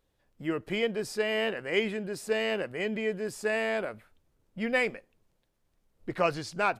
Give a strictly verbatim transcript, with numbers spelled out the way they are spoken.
European descent, of Asian descent, of Indian descent, of you name it. Because it's not